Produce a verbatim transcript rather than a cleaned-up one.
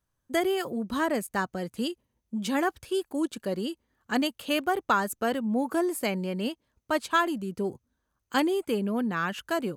દરે ઊભા રસ્તા પરથી ઝડપથી કૂચ કરી અને ખૈબર પાસ પર મુઘલ સૈન્યને પછાડી દીધું અને તેનો નાશ કર્યો.